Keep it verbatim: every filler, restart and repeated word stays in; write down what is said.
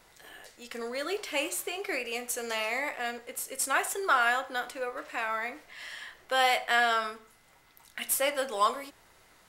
You can really taste the ingredients in there. Um, it's, it's nice and mild, not too overpowering. But um, I'd say the longer you